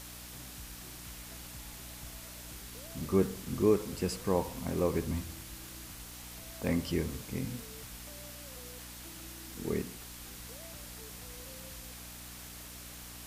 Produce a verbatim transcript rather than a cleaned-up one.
Good, good, just proc. I love it, man. Thank you. Okay. Wait.